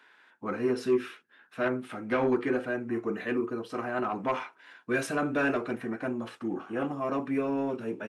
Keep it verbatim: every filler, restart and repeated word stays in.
ولا هي صيف، فاهم؟ فالجو كده فاهم بيكون حلو كده بصراحة يعني على البحر. ويا سلام بقى لو كان في مكان مفتوح، يا نهار أبيض هيبقى